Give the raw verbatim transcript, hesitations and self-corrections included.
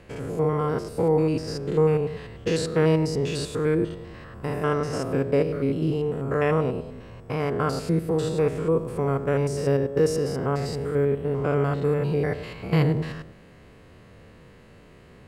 four months, four weeks doing just grains and just fruit. I found myself at a bakery eating a brownie. And I was too fortunate to look before my brain said, this isn't ice and fruit, and what am I doing here? And